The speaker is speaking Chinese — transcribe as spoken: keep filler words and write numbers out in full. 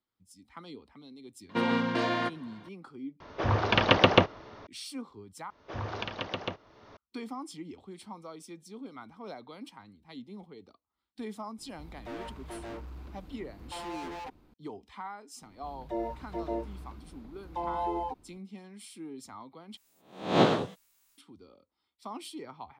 他们有他们的那个节奏，就你一定可以适合加。对方其实也会创造一些机会嘛，他会来观察你，他一定会的。对方既然敢约这个局，他必然是有他想要看到的地方，就是无论他今天是想要观察处的方式也好，